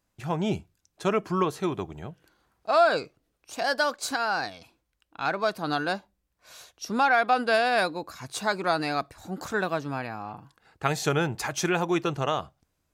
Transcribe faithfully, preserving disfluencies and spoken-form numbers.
형이 저를 불러 세우더군요. 어이, 최덕차이. 아르바이트 안 할래? 주말 알바인데 그거 같이 하기로 한 애가 펑크를 내가지고 말이야. 당시 저는 자취를 하고 있던 터라